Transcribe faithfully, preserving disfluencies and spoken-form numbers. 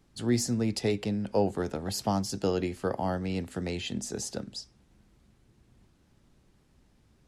has recently taken over the responsibility for Army information systems.